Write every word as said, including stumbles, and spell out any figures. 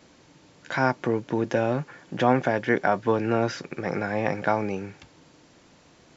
Ka Perumal John Frederick Adolphus McNair and Gao Ning